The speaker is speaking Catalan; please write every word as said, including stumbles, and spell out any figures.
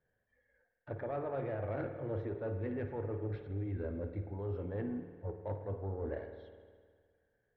Acabada la guerra, la ciutat vella fou reconstruïda meticulosament pel poble polonès.